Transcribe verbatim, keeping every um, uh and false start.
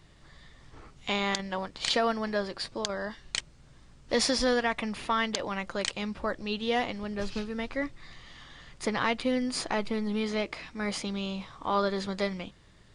and I want to show in Windows Explorer. This is so that I can find it when I click Import Media in Windows Movie Maker. It's in iTunes, iTunes Music, MercyMe, all that is within me.